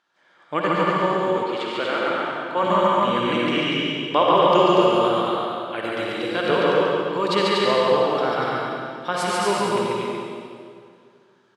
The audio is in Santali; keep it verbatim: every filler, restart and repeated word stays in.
ᱚᱸᱰᱮ ᱠᱷᱚᱱ ᱠᱚ ᱦᱤᱡᱩᱜ ᱠᱟᱱᱟ ᱠᱳᱱᱳ ᱱᱤᱭᱚᱢ ᱱᱤᱛᱤ ᱵᱟᱵᱚᱫ ᱫᱚ ᱵᱟᱹᱱᱩᱜᱼᱟ᱾ ᱟᱹᱰᱤ ᱫᱤᱱ ᱞᱮᱠᱟ ᱫᱚ ᱜᱚᱡᱮ ᱵᱟᱵᱚ ᱠᱟᱱᱟ ᱯᱷᱟᱸᱥᱤ ᱠᱚ ᱦᱩᱭᱩᱜ